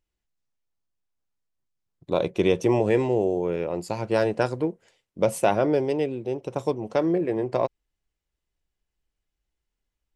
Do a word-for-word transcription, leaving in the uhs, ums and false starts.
لا، الكرياتين مهم وانصحك يعني تاخده، بس اهم من ان انت تاخد مكمل ان انت